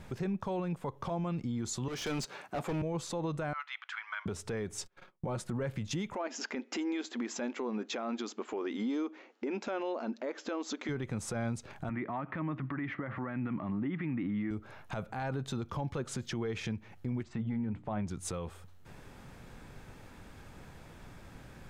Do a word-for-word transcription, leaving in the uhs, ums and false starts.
with him calling for common E U solutions and for more solidarity between member states. Whilst the refugee crisis continues to be central in the challenges before the E U, internal and external security concerns and the outcome of the British referendum on leaving the E U have added to the complex situation in which the Union finds itself.